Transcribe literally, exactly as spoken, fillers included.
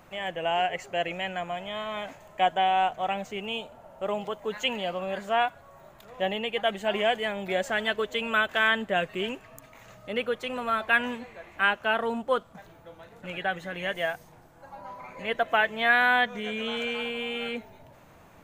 Ini adalah eksperimen, namanya kata orang sini rumput kucing ya pemirsa. Dan ini kita bisa lihat yang biasanya kucing makan daging, ini kucing memakan akar rumput. Ini kita bisa lihat ya. Ini tepatnya di